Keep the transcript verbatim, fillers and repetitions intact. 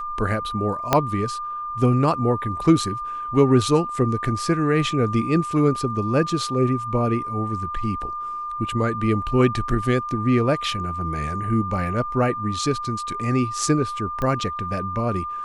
perhaps more obvious, though not more conclusive, will result from the consideration of the influence of the legislative body over the people, which might be employed to prevent the re-election of a man who, by an upright resistance to any sinister project of that body,